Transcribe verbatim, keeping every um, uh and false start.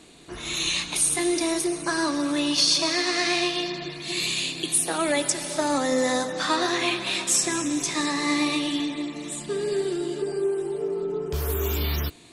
The sun doesn't always shine. It's alright to fall apart sometimes.